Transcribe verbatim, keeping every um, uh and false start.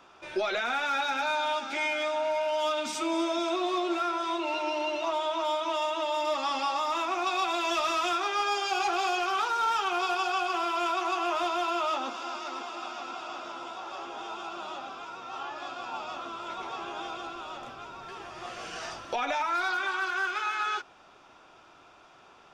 ولكن رسول الله ولا